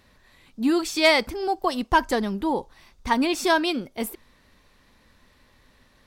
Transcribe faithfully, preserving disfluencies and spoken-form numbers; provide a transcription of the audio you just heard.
뉴욕시의 특목고 입학 전형도 단일 시험인 에스